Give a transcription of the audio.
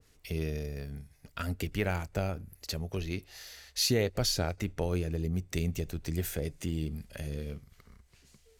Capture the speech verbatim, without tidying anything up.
eh, anche pirata, diciamo così, si è passati poi a delle emittenti a tutti gli effetti eh,